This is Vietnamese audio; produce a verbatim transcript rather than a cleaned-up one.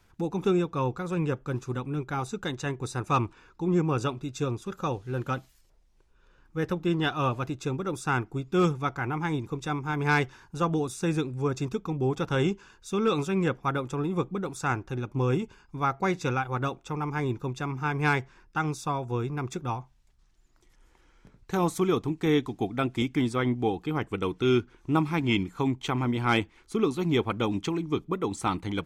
Bộ Công Thương yêu cầu các doanh nghiệp cần chủ động nâng cao sức cạnh tranh của sản phẩm cũng như mở rộng thị trường xuất khẩu lân cận. Về thông tin nhà ở và thị trường bất động sản quý tư và cả năm hai nghìn không trăm hai mươi hai do Bộ Xây dựng vừa chính thức công bố cho thấy, số lượng doanh nghiệp hoạt động trong lĩnh vực bất động sản thành lập mới và quay trở lại hoạt động trong năm hai nghìn không trăm hai mươi hai tăng so với năm trước đó. Theo số liệu thống kê của Cục Đăng ký Kinh doanh Bộ Kế hoạch và Đầu tư, năm hai nghìn không trăm hai mươi hai, số lượng doanh nghiệp hoạt động trong lĩnh vực bất động sản thành lập